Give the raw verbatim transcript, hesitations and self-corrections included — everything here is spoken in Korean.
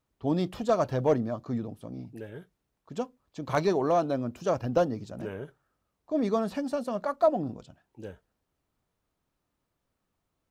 돈이 투자가 돼버리면 그 유동성이. 네. 그죠? 지금 가격이 올라간다는 건 투자가 된다는 얘기잖아요. 네. 그럼 이거는 생산성을 깎아먹는 거잖아요. 네.